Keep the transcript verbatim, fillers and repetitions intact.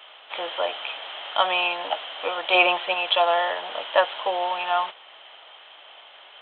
Because, like, I mean, we were dating, seeing each other, and, like, that's cool, you know?